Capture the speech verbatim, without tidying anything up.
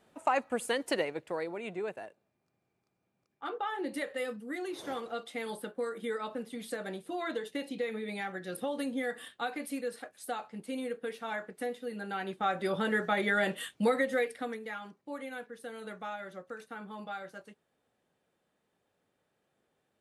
five percent today, Victoria. What do you do with it? I'm buying the dip. They have really strong up channel support here up and through seventy-four. There's fifty-day moving averages holding here. I could see this stock continue to push higher, potentially in the ninety-five to one hundred by year end. Mortgage rates coming down. forty-nine percent of their buyers are first-time home buyers. That's a